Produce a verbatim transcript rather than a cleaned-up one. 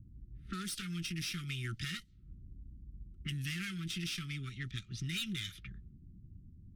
First, I want you to show me your pet, and then I want you to show me what your pet was named after.